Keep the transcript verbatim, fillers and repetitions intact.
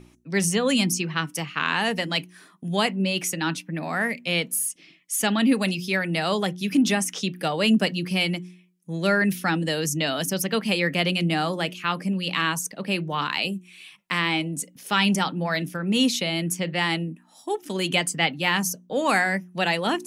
resilience you have to have. And like, what makes an entrepreneur? It's someone who, when you hear a no, like you can just keep going, but you can learn from those no's. So it's like, okay, you're getting a no. Like, how can we ask, okay, why? And find out more information to then hopefully get to that yes. Or what I love